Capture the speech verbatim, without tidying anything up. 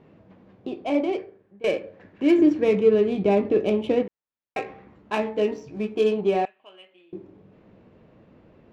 It added that this is regularly done to ensure that items retain their quality.